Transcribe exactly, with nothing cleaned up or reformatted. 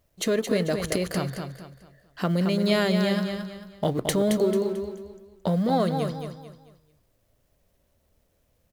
kyorikwenda kuteekamu hamwe n'enyaanya obutunguru omwonyo